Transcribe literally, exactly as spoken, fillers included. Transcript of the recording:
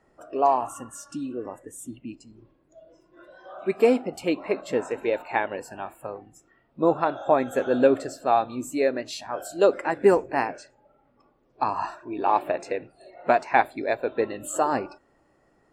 the glass and steel of the C B D. We gape and take pictures if we have cameras on our phones. Mohan points at the Lotus Flower Museum and shouts, "Look, I built that." Ah, we laugh at him. But have you ever been inside?